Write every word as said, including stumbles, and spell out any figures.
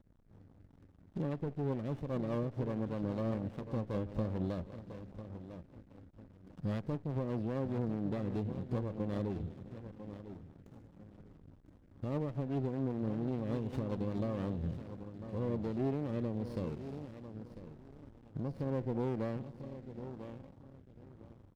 واعتكف العشر الأواخر من رمضان حتى توفاه الله، واعتكف أزواجه من بعده، متفق عليه. هذا حديث أم المؤمنين عائشة رضي الله عنها، وهو دليل على مساوي. مسألة الأولى